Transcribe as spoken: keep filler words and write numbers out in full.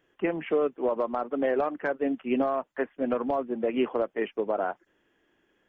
تیم شد و به مردم اعلان کردیم که اینا قسم نرمال زندگی خود پیش ببره.